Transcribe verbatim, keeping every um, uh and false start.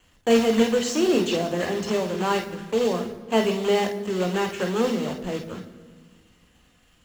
They had never seen each other until the night before, having met through a matrimonial paper.